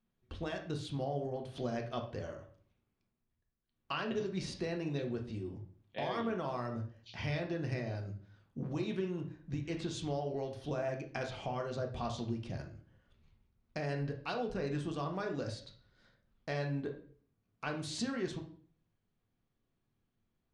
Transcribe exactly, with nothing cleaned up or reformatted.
plant the Small World flag up there. I'm going to be standing there with you, arm in arm, hand in hand, waving the It's a Small World flag as hard as I possibly can. And I will tell you, this was on my list, and I'm serious.